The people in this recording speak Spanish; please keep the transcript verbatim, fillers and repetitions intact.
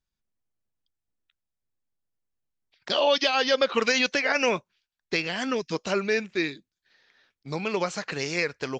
Oh, ya, ya me acordé, yo te gano. Te gano totalmente. No me lo vas a creer, te lo